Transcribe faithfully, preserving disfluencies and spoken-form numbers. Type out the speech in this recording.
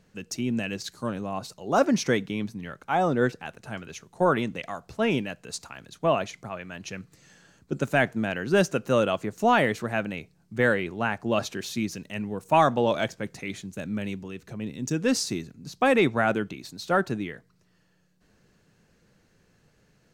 the team that has currently lost eleven straight games, the New York Islanders, at the time of this recording. They are playing at this time as well, I should probably mention. But the fact of the matter is this, the Philadelphia Flyers were having a very lackluster season and were far below expectations that many believe coming into this season, despite a rather decent start to the year.